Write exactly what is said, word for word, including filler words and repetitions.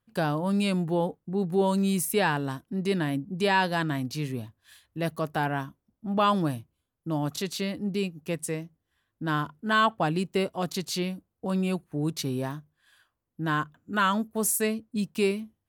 ka onye mbụ bụbu onye isi ala ndị ndị agha Naịjirịa lekọtara mgbanwe n'ọchịchị ndị nkịtị na na-akwalite ọchịchị onye kwuo uche ya na na nkwụsi ike